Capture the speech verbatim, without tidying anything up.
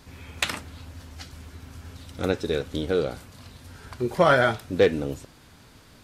那这个挺好啊，很快啊，练能。